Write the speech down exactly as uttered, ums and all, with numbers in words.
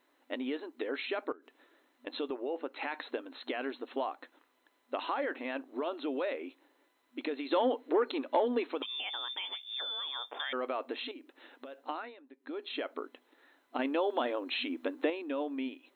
and he isn't their shepherd. And so the wolf attacks them and scatters the flock. The hired hand runs away because he's working only for the about the sheep. But I am the good shepherd. I know my own sheep, and they know me.